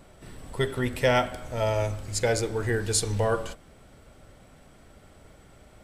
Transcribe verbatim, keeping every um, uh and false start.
Quick recap, uh, these guys that were here disembarked